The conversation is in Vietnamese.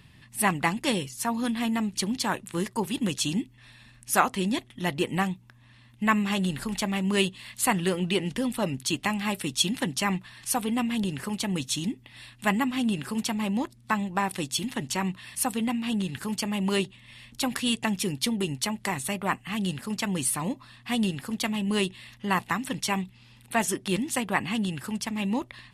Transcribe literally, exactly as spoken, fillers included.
giảm đáng kể sau hơn hai năm chống chọi với covid mười chín. Rõ thế nhất là điện năng. Năm hai nghìn không trăm hai mươi, sản lượng điện thương phẩm chỉ tăng hai phẩy chín phần trăm so với năm hai nghìn không trăm mười chín và năm hai nghìn không trăm hai mươi mốt tăng ba phẩy chín phần trăm so với năm hai nghìn không trăm hai mươi, trong khi tăng trưởng trung bình trong cả giai đoạn hai nghìn không trăm mười sáu đến hai nghìn không trăm hai mươi là tám phần trăm và dự kiến giai đoạn hai nghìn không trăm hai mươi mốt đến